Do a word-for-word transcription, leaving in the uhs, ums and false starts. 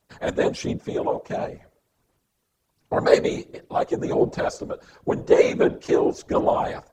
and then she'd feel okay. Or maybe, like in the Old Testament, when David kills Goliath,